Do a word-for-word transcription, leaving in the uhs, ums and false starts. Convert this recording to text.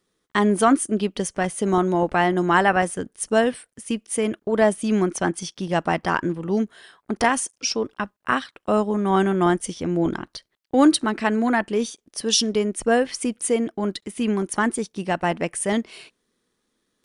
Ansonsten gibt es bei Simon Mobile normalerweise zwölf, siebzehn oder siebenundzwanzig Gigabyte Datenvolumen und das schon ab acht Euro neunundneunzig im Monat. Und man kann monatlich zwischen den zwölf, siebzehn und siebenundzwanzig Gigabyte wechseln.